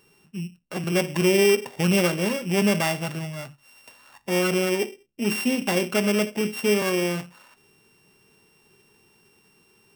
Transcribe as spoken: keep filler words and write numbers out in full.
मतलब ग्रो होने वाले हैं वो मैं बाय कर लूँगा। और उसी टाइप का मतलब कुछ